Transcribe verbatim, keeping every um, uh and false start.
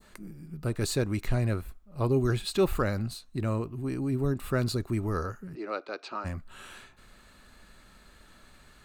like I said, we kind of, although we're still friends, you know, we, we weren't friends like we were, you know, at that time.